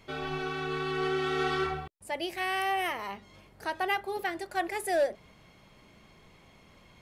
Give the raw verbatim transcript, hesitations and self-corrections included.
สวัสดีค่ะขอต้อนรับผู้ฟังทุกคนเข้าสู่